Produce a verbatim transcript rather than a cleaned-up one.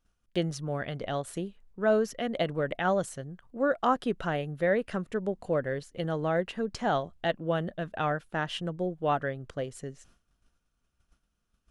Dinsmore and Elsie, Rose and Edward Allison were occupying very comfortable quarters in a large hotel at one of our fashionable watering places.